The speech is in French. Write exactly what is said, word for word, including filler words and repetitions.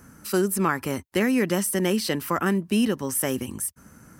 Foods Market. They're your destination for unbeatable savings.